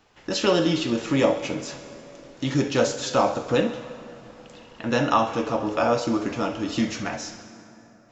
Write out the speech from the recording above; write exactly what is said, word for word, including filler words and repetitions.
This really leaves you with three options. You could just start the print, and then after a couple of hours you would return to a huge mess.